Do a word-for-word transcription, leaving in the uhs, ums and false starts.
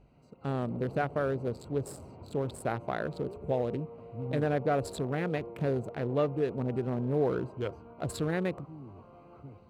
Um, their sapphire is a Swiss source sapphire, so it's quality. Mm-hmm. And then I've got a ceramic because I loved it when I did it on yours. Yes. A ceramic